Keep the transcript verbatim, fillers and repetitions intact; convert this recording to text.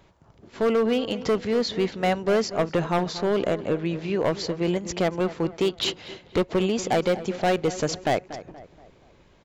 Following interviews with members of the household and a review of surveillance camera footage, the police identified the suspect.